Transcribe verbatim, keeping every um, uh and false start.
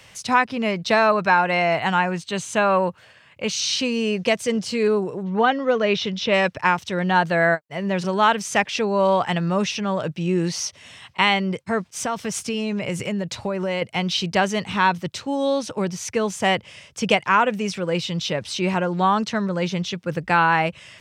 I was talking to Joe about it, and I was just so... She gets into one relationship after another, and there's a lot of sexual and emotional abuse, and her self-esteem is in the toilet, and she doesn't have the tools or the skill set to get out of these relationships. She had a long-term relationship with a guy